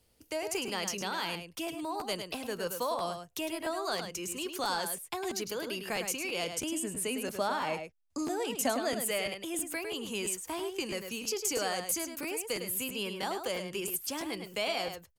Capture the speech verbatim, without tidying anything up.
thirteen ninety-nine. Get more than ever before. Get it all on Disney Plus. Eligibility criteria, T's and C's apply. Louis Tomlinson is bringing his Faith in the Future tour to Brisbane, Sydney and Melbourne this Jan and Feb.